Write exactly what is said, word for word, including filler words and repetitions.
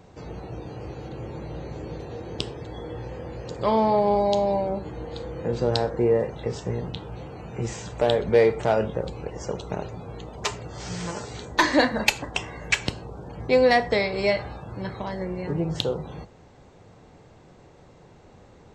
Oh. I'm so happy that it's him. He's very, very proud though. He's so proud. Yung letter, yan. Naku, ano yan? I think so.